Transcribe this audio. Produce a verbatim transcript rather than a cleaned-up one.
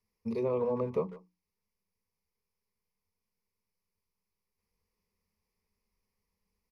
Andrés en algún momento.